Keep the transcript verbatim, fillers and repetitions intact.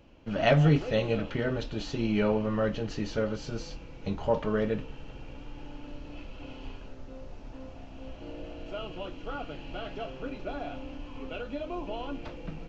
Of everything, it appeared, Mister C E O of Emergency Services Incorporated. Sounds like traffic backed up pretty bad. You better get a move on.